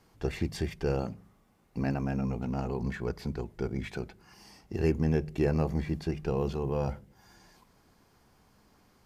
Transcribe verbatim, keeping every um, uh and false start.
der Schiedsrichter meiner Meinung nach einen rabenschwarzen Tag erwischt hat. Ich rede mich nicht gern auf den Schiedsrichter aus, aber